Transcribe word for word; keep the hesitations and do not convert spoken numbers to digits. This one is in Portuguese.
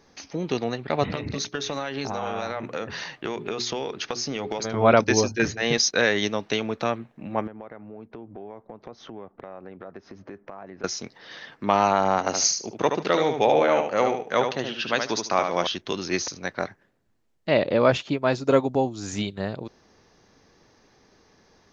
fundo, eu não lembrava tanto dos personagens, não. Eu, era, eu, eu sou, tipo assim, eu gosto muito desses desenhos é, e não tenho muita, uma memória muito boa quanto a sua, pra lembrar desses detalhes, assim. Mas o próprio Dragon Ball é, é, o, é o que a gente mais gostava, eu acho, de todos esses, né, cara? É, eu acho que mais o Dragon Ball Z, né? O